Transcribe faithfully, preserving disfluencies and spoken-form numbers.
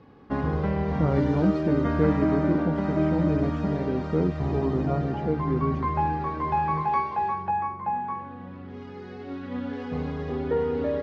Par exemple, c'est le cas de l'autoconstruction des machines agricoles pour le maraîchage biologique.